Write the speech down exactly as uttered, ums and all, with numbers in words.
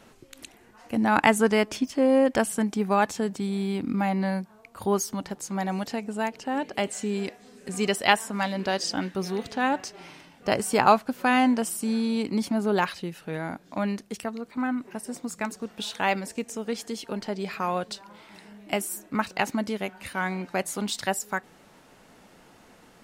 Genau, also der Titel, das sind die Worte, die meine Großmutter zu meiner Mutter gesagt hat, als sie sie das erste Mal in Deutschland besucht hat. Da ist ihr aufgefallen, dass sie nicht mehr so lacht wie früher. Und ich glaube, so kann man Rassismus ganz gut beschreiben. Es geht so richtig unter die Haut. Es macht erstmal direkt krank, weil es so ein Stressfaktor